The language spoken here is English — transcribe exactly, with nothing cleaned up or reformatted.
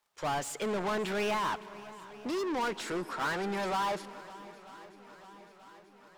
Plus, in the Wondery app. Need more true crime in your life?